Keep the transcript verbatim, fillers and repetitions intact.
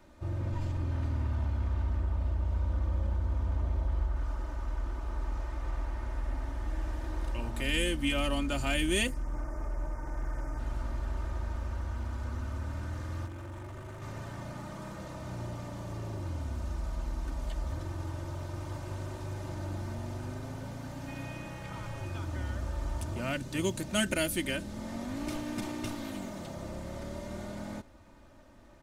Okay, we are on the highway. यार देखो कितना ट्रैफिक है.